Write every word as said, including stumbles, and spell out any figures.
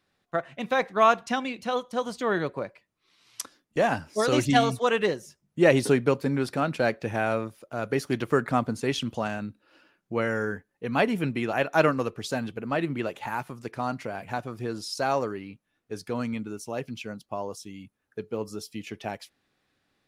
In fact, Rod, tell me, tell tell the story real quick. Yeah. Or at so least he, tell us what it is. Yeah. He, so he built into his contract to have uh, basically a deferred compensation plan where it might even be, I, I don't know the percentage, but it might even be like half of the contract, half of his salary is going into this life insurance policy that builds this future tax